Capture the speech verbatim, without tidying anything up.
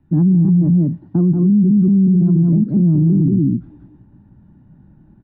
I had, I was in between, I was actually on leave.